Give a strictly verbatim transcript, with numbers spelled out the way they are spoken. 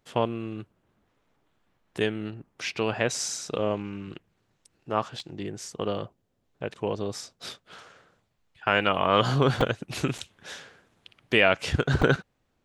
von dem Sto-Hess ähm, Nachrichtendienst oder Headquarters. Keine Ahnung. Berg.